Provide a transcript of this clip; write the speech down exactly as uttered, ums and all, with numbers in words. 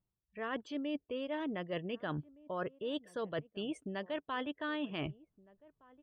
राज्य में तेरह नगर निगम और एक सौ बत्तीस नगर पालिकाएं हैं।